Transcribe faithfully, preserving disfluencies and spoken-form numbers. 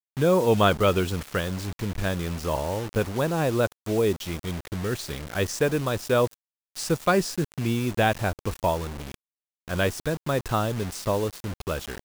Know, O my brothers and friends and companions all, that when I left voyaging and commercing, I said in myself, Sufficeth me that hath befallen me, and I spent my time in solace and pleasure.